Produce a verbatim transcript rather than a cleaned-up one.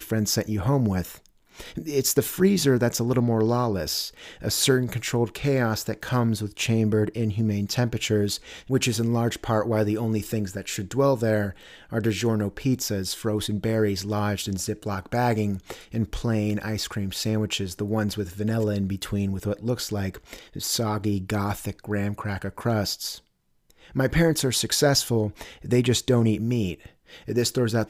friend sent you home with. It's the freezer that's a little more lawless, a certain controlled chaos that comes with chambered, inhumane temperatures, which is in large part why the only things that should dwell there are DiGiorno pizzas, frozen berries lodged in Ziploc bagging, and plain ice cream sandwiches, the ones with vanilla in between with what looks like soggy, gothic graham cracker crusts. My parents are successful, they just don't eat meat. This throws out